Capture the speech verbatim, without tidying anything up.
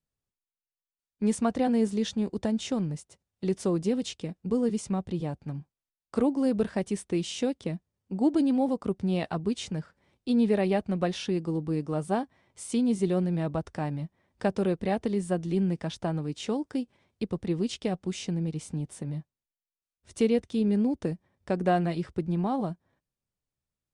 Несмотря на излишнюю утонченность, лицо у девочки было весьма приятным. Круглые бархатистые щеки, губы немного крупнее обычных и невероятно большие голубые глаза с сине-зелеными ободками, которые прятались за длинной каштановой челкой и по привычке опущенными ресницами. В те редкие минуты, когда она их поднимала,